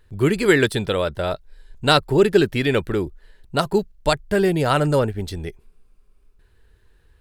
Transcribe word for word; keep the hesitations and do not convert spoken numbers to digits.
గుడికి వెళ్ళొచ్చిన తర్వాత నా కోరికలు తీరినప్పుడు నాకు పట్టలేని ఆనందం అనిపించింది.